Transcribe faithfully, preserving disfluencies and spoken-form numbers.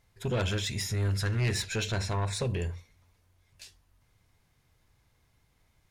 Która rzecz istniejąca nie jest sprzeczna sama w sobie?